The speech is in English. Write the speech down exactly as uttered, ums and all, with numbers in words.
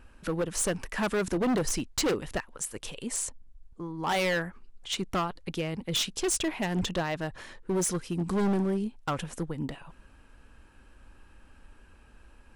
Eva would have sent the cover of the window seat, too, if that was the case. Liar, she thought again as she kissed her hand to Diva, who was looking gloomily out of the window.